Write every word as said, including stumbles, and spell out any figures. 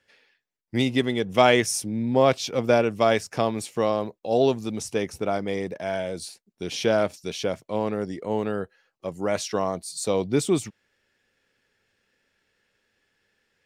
me giving advice. Much of that advice comes from all of the mistakes that I made as the chef, the chef owner, the owner of restaurants. So this was